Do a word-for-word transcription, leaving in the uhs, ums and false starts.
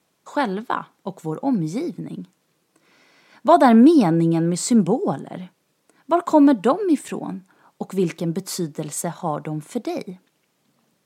själva och vår omgivning. Vad är meningen med symboler? Var kommer de ifrån och vilken betydelse har de för dig?